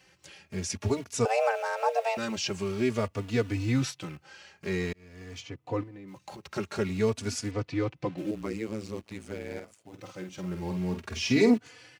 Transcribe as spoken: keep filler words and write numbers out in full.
סיפורים קצרים על מעמד הביניים השברירי והפגיע בהיוסטון, שכל מיני מכות כלכליות וסביבתיות פגעו בעיר הזאת והפכו את החיים שם למאוד מאוד קשים.